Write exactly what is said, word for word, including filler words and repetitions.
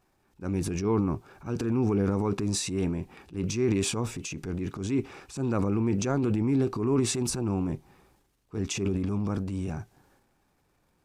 Da mezzogiorno altre nuvole ravolte insieme, leggeri e soffici per dir così, s'andava lumeggiando di mille colori senza nome, quel cielo di Lombardia.